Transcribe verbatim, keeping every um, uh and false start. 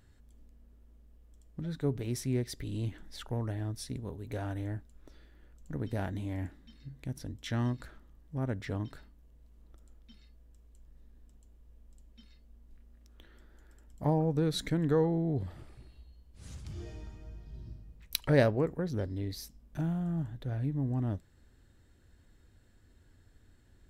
We'll just go base E X P, scroll down, see what we got here. What do we got in here? Got some junk, a lot of junk. All this can go. Oh yeah, what? Where's that news? Uh, do I even want to?